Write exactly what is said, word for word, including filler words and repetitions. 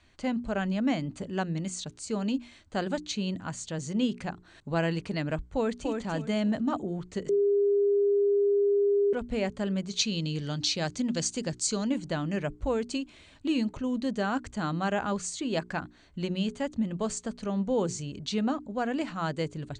temporanjament l-amministrazzjoni tal-vaċċin AstraZeneca wara li kien hemm rapporti ta' demm maqut. Ewropea tal-Mediċini llonċjat investigazzjoni f'dawn ir-rapporti li jinkludu dak ta' mara Awstrijaka li mietet minn bosta trombożi ġimgħa wara li ħadet il-vaċċin.